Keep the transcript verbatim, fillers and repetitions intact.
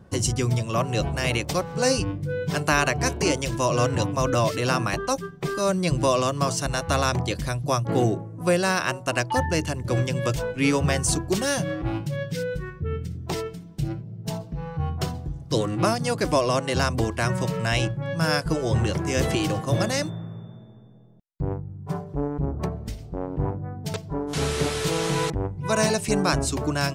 thì chỉ dùng những lon nước này để cosplay. Anh ta đã cắt tỉa những vỏ lon nước màu đỏ để làm mái tóc, còn những vỏ lon màu xanh anh ta làm chiếc khăn quàng cổ. Vậy là anh ta đã cosplay thành công nhân vật Ryomen Sukuna. Tốn bao nhiêu cái vỏ lon để làm bộ trang phục này mà không uống được thì hơi phí đúng không anh em? Và đây là phiên bản Sukuna